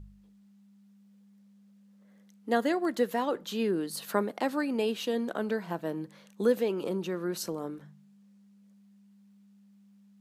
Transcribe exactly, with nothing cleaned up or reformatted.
Now there were devout Jews from every nation under heaven living in Jerusalem.